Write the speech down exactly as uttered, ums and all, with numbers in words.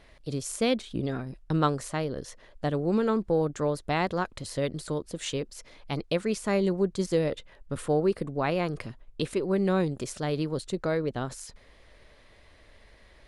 It is said, you know, among sailors, that a woman on board draws bad luck to certain sorts of ships, and every sailor would desert before we could weigh anchor if it were known this lady was to go with us.